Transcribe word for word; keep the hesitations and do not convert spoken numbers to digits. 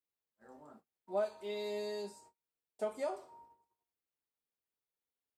Player one. What is Tokyo?